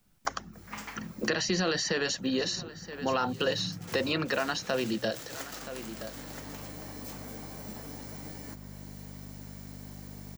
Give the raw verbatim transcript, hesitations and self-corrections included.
Gràcies a les seves vies, molt amples, tenien gran estabilitat.